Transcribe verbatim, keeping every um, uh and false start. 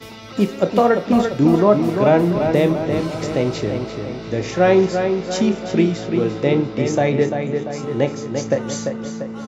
If authorities do not grant them extension, the shrine's chief priest will then decide its next steps.